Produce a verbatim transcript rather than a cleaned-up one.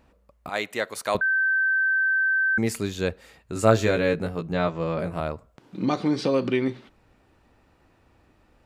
aj ty ako scout myslíš, že zažiaria jedného dňa v en há el? McLean Celebrini.